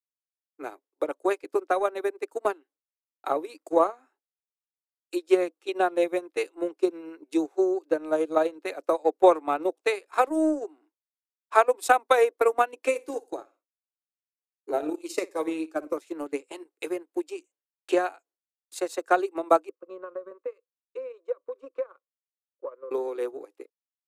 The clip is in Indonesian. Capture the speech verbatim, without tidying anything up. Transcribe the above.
Nah, berkuek itu tawan evente kuman. Awi kwa ije kinan evente mungkin juhu dan lain-lain teh atau opor manuk teh harum. Harum sampai perumahan Nike itu kwa. Lalu ise kawi kantor sinode en event puji kia sesekali membagi penginan evente. Eh, ja puji kia. Kwa nulu lewu ete.